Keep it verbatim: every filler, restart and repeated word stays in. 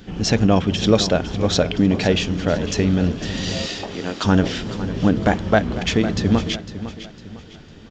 The second half we just lost that, lost that communication throughout the team, and you know, kind of, kind of went back, back, retreated too much.